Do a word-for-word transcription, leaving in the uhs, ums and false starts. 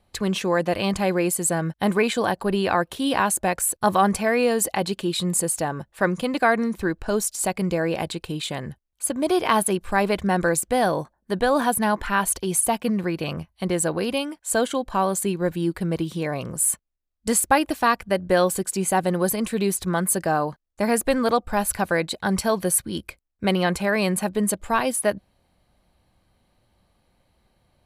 to ensure that anti-racism and racial equity are key aspects of Ontario's education system, from kindergarten through post-secondary education. Submitted as a private member's bill, the bill has now passed a second reading and is awaiting Social Policy Review Committee hearings. Despite the fact that Bill sixty-seven was introduced months ago, there has been little press coverage until this week. Many Ontarians have been surprised that